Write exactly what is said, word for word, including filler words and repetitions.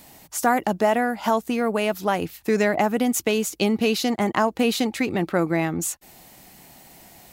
Start a better, healthier way of life through their evidence-based inpatient and outpatient treatment programs.